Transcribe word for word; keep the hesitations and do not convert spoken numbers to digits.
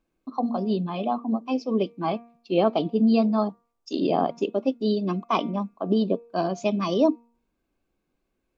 Không có gì mấy đâu, không có khách du lịch mấy, chủ yếu là cảnh thiên nhiên thôi. Chị ờ, chị có thích đi ngắm cảnh không, có đi được ờ, xe máy không?